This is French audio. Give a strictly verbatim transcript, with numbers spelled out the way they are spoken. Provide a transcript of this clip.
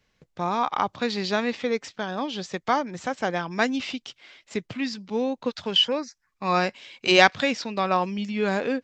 Pas. Après, j'ai jamais fait l'expérience, je sais pas, mais ça, ça a l'air magnifique. C'est plus beau qu'autre chose. Ouais. Et après, ils sont dans leur milieu à eux.